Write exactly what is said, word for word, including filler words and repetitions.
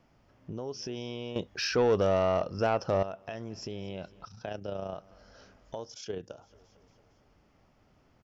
Nothing showed that anything had altered.